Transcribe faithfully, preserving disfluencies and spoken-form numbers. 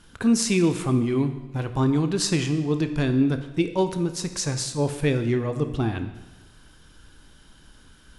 conceal from you that upon your decision will depend the ultimate success or failure of the plan.